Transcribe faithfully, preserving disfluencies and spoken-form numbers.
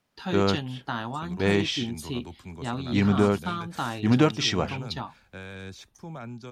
推進大灣區建設有以下三大重要工作。